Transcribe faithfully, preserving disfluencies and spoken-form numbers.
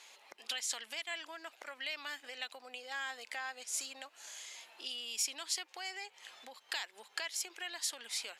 resolver algunos problemas de la comunidad, de cada vecino, y si no se puede, buscar, buscar siempre la solución.